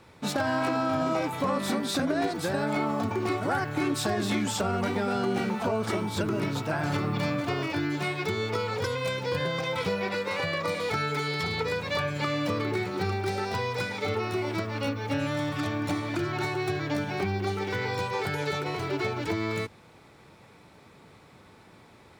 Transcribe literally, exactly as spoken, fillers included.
Stout, quotes on Simmons Down. Racking says you son of a gun, quotes on Simmons Down.